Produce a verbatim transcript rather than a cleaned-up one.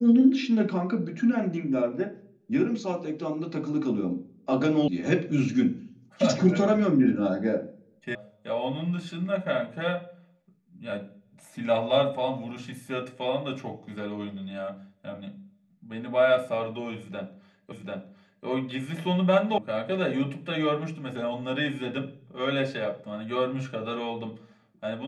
Onun dışında kanka bütün endinglerde yarım saat ekranda takılı kalıyorum. Aga ne oldu diye. Hep üzgün. Hiç kurtaramıyorum birini aga. Ya onun dışında kanka ya silahlar falan, vuruş hissiyatı falan da çok güzel oyunun ya. Yani beni bayağı sardı o yüzden. O yüzden. O gizli sonu ben de o kanka da YouTube'da görmüştüm mesela, onları izledim. Öyle şey yaptım, hani görmüş kadar oldum. Hani bu